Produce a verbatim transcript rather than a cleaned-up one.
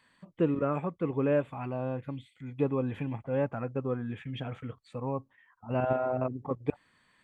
احط ال- احط الغلاف على خمس الجدول اللي فيه المحتويات، على الجدول اللي فيه مش عارف الاختصارات، على مقدمة.